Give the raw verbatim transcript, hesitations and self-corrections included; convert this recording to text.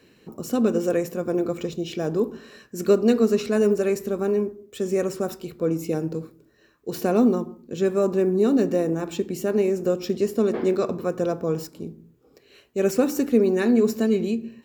osobę do zarejestrowanego wcześniej śladu, zgodnego ze śladem zarejestrowanym przez jarosławskich policjantów. Ustalono, że wyodrębnione D N A przypisane jest do trzydziestoletniego obywatela Polski. Jarosławscy kryminalni ustalili,